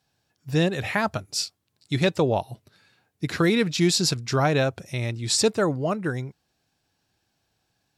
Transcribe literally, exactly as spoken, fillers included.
Then it happens. You hit the wall. The creative juices have dried up and you sit there wondering,